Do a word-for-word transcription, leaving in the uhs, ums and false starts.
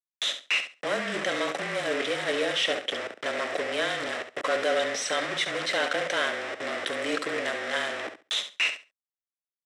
wagita makumi abiri ahari ashatu na makumi ana ukagabanisamu kimwe kya kataano nootunga ikumi na munaana.